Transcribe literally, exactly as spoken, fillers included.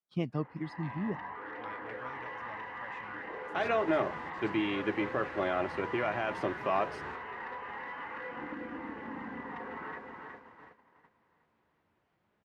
Can't tell Peterson do that. I don't know, to be to be perfectly honest with you. I have some thoughts.